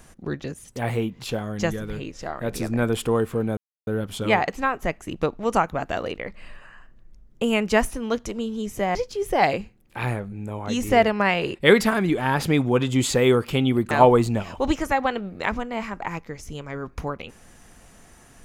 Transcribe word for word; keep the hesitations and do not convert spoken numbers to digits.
we're just. I hate showering just together. Hate showering That's together. Another story for another episode. Yeah, it's not sexy, but we'll talk about that later. And Justin looked at me and he said, "What did you say?" I have no idea. You said, "Am I?" Every time you ask me, "What did you say?" or "Can you recall?" No. Always no. Well, because I want to, I want to have accuracy in my reporting.